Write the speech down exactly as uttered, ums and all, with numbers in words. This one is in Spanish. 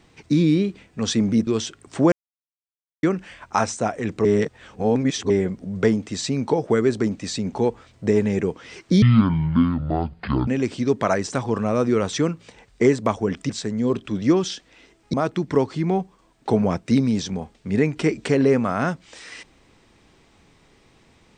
y nos invitó fuera hasta el veinticinco, jueves veinticinco de enero. Y el lema que han elegido para esta jornada de oración es bajo el título Señor tu Dios, y ama a tu prójimo como a ti mismo. Miren qué, qué lema, ¿eh?